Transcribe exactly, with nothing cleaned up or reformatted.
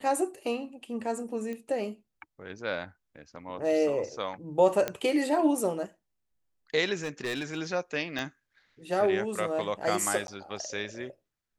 casa tem, aqui em casa inclusive tem. Pois é, essa é uma outra É, solução. bota, porque eles já usam, né? Eles, entre eles, eles já têm, né? Já Seria para usam, é. Aí colocar só, mais os- vocês e.